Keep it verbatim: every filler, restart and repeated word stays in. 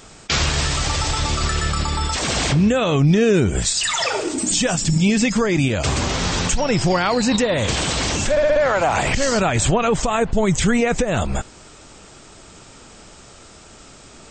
No news. Just music radio. twenty-four hours a day. Paradise. Paradise one oh five point three F M.